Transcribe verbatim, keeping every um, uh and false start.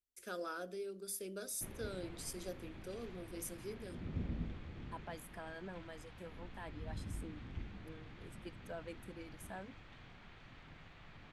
escalada e eu gostei bastante. Você já tentou alguma vez na vida? Rapaz, escalada não, mas eu tenho vontade. Eu acho assim, um espírito aventureiro, sabe?